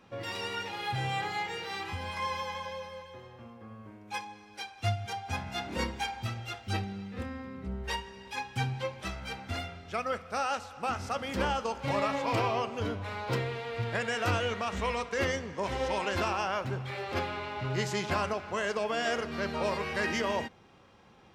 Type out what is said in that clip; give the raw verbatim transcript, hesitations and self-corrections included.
Ya no estás más a mi lado, corazón. En el alma solo tengo soledad. Y si ya no puedo verte porque Dios